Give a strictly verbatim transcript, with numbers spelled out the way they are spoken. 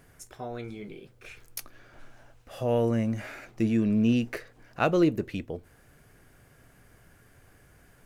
Pauling unique. Pauling, the unique. I believe the people.